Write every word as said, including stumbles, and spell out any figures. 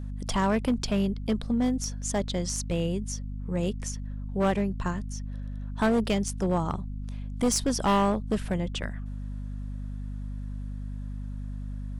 The tower contained implements such as spades, rakes, watering pots, hung against the wall. This was all the furniture.